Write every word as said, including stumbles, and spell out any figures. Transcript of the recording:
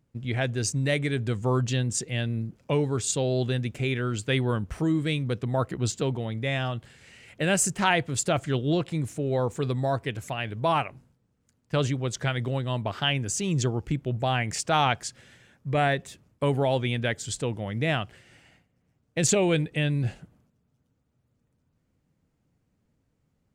You had this negative divergence and oversold indicators. They were improving, but the market was still going down. And that's the type of stuff you're looking for for the market to find a bottom. Tells you what's kind of going on behind the scenes. There were people buying stocks, but overall the index was still going down. And so in, in